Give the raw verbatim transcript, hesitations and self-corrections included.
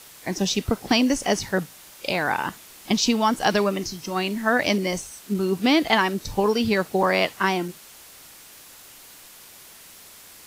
And so she proclaimed this as her era. And she wants other women to join her in this movement. And I'm totally here for it. I am